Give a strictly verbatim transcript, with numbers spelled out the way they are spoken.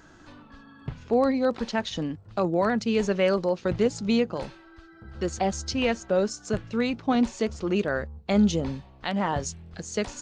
For your protection, a warranty is available for this vehicle. This S T S boasts a three point six liter engine and has a six